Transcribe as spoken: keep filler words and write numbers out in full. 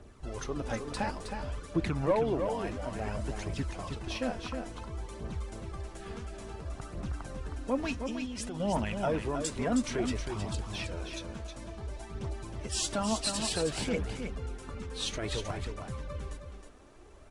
water on the paper towel. We can roll the wine around the treated part of the shirt. When we ease the wine over onto the untreated part of the shirt, it starts to soak in straight away.